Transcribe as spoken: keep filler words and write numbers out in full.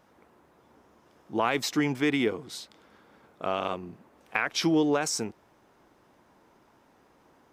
live streamed videos, um, actual lessons.